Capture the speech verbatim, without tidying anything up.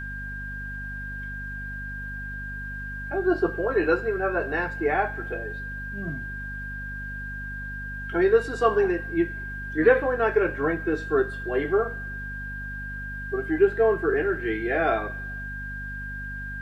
Kind of disappointed. It doesn't even have that nasty aftertaste. Mm. I mean, this is something that you, you're definitely not going to drink this for its flavor. But if you're just going for energy, yeah.